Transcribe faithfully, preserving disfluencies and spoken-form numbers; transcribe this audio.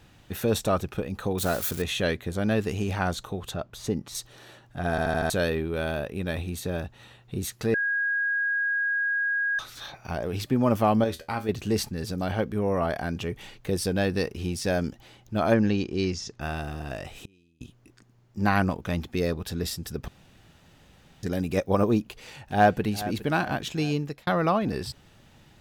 we first started putting calls out for this show, because I know that he has caught up since. Uh, so uh, you know, he's uh, he's clear. Uh, he's been one of our most avid listeners, and I hope you're all right, Andrew, because I know that he's um, not only is uh, he now not going to be able to listen to the podcast, he'll only get one a week, uh, but he's uh, he's been out actually in the Carolinas.